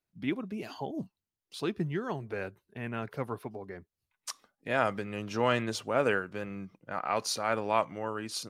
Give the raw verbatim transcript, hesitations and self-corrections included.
be able to be at home, sleep in your own bed, and uh, cover a football game. Yeah, I've been enjoying this weather. I've been outside a lot more recent